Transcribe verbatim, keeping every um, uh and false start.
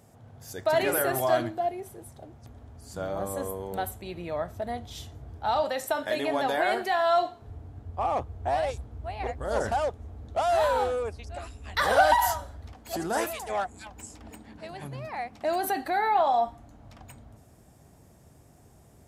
Stick buddy together, system, everyone. Buddy system. So... This must be the orphanage. Oh, there's something Anyone in the there? window. Oh, hey. Where? Where's help? Oh, she's gone. What? She left? Into our house. Who was there? It was a girl.